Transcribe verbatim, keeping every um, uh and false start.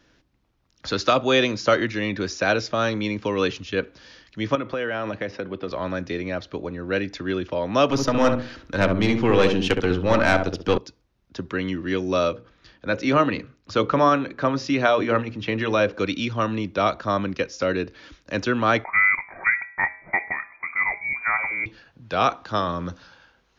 So stop waiting and start your journey to a satisfying, meaningful relationship. It can be fun to play around, like I said, with those online dating apps, but when you're ready to really fall in love with someone and have a meaningful relationship, there's one app that's built to bring you real love, and that's eHarmony. So come on, come see how eHarmony can change your life. Go to e harmony dot com and get started. Enter my dot com